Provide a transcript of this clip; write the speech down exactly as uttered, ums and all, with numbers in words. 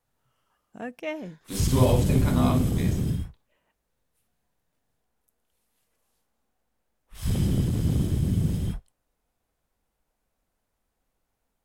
Okay. Bist du auf den Kanaren gewesen?